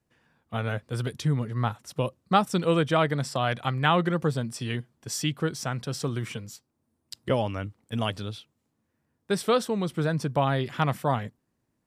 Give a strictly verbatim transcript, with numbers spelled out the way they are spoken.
I know, there's a bit too much maths, but maths and other jargon aside, I'm now going to present to you the Secret Santa solutions. Go on then, enlighten us. This first one was presented by Hannah Fry.